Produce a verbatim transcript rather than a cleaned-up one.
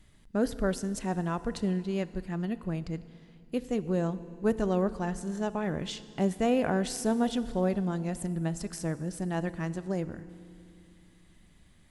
Most persons have an opportunity of becoming acquainted, if they will, with the lower classes of Irish, as they are so much employed among us in domestic service and other kinds of labor.